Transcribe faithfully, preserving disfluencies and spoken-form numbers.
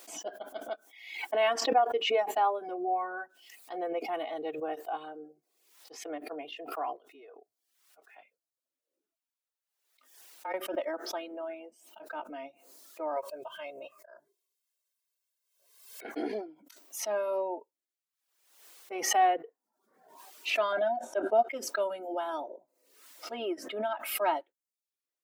And I asked about the G F L and the war, and then they kind of ended with um, just some information for all of you. Okay. Sorry for the airplane noise. I've got my door open behind me here. So they said, Shauna, the book is going well. Please do not fret.